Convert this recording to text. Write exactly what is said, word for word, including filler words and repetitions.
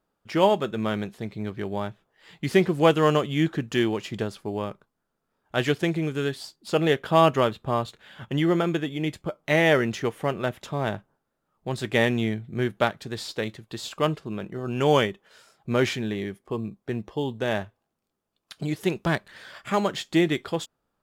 job at the moment thinking of your wife. You think of whether or not you could do what she does for work. As you're thinking of this, suddenly a car drives past, and you remember that you need to put air into your front left tyre. Once again, you move back to this state of disgruntlement. You're annoyed. Emotionally, you've been pulled there. You think back, how much did it cost